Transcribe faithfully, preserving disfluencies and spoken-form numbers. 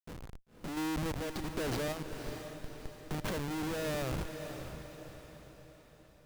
E no voto de pesar, a família